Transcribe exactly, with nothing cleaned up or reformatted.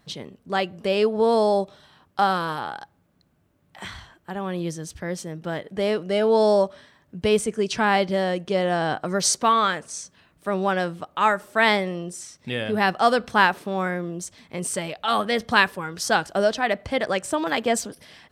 Like they will, uh, I don't want to use this person, but they they will basically try to get a, a response from one of our friends yeah. who have other platforms and say, oh, this platform sucks. Or they'll try to pit it. Like someone, I guess,